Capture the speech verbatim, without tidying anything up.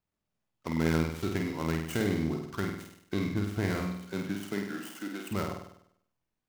A man sitting on a chain with prints in his hands and his fingers to his mouth.